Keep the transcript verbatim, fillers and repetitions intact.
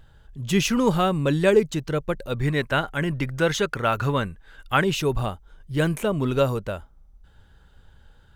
जिष्णू हा मल्याळी चित्रपट अभिनेता आणि दिग्दर्शक राघवन आणि शोभा यांचा मुलगा होता.